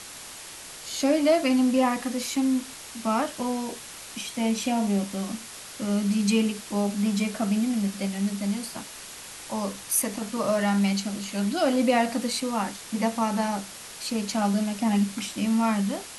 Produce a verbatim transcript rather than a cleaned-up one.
Şöyle benim bir arkadaşım var. O işte şey alıyordu. e, D J'lik o D J kabini mi deniyor ne deniyorsa. O setup'ı öğrenmeye çalışıyordu. Öyle bir arkadaşı var. Bir defa da şey çaldığı mekana gitmişliğim vardı.